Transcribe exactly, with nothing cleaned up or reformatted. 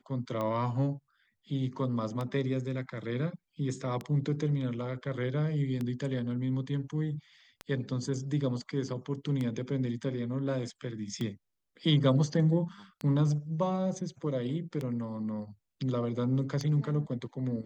con trabajo y con más materias de la carrera y estaba a punto de terminar la carrera y viendo italiano al mismo tiempo y, y entonces digamos que esa oportunidad de aprender italiano la desperdicié. Y digamos tengo unas bases por ahí, pero no, no, la verdad no, casi nunca lo Claro. cuento como